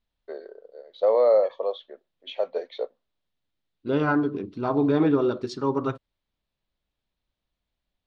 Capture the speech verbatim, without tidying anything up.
سوا خلاص كده مفيش حد هيكسب. ليه يا عم، بتلعبوا جامد ولا بتسرقوا برضك؟